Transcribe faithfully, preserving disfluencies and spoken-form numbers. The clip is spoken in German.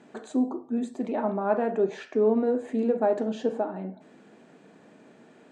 Rückzug büßte die Armada durch Stürme viele weitere Schiffe ein.